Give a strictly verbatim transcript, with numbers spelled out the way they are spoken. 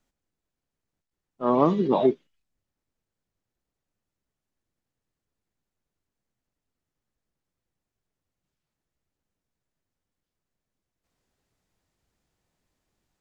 đó gọi.